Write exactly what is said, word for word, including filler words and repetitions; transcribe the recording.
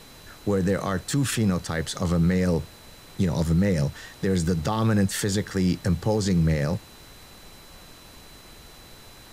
where there are two phenotypes of a male, you know, of a male. There's the dominant, physically imposing male,